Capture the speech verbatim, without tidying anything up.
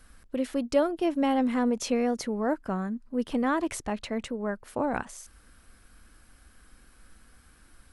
But if we don't give Madame How material to work on, we cannot expect her to work for us.